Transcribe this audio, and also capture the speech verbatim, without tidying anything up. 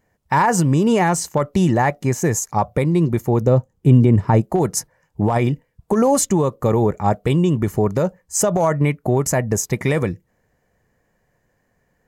As many as forty lakh cases are pending before the Indian High Courts, while close to a crore are pending before the subordinate courts at district level.